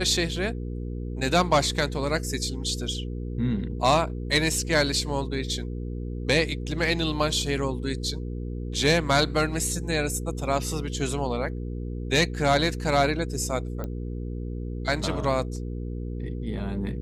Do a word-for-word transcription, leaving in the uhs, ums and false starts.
şehri neden başkent olarak seçilmiştir? Hmm. A. En eski yerleşim olduğu için. B. İklimi en ılıman şehir olduğu için. C. Melbourne ve Sydney arasında tarafsız bir çözüm olarak. D. Kraliyet kararıyla tesadüfen. Bence Aa, bu rahat. Yani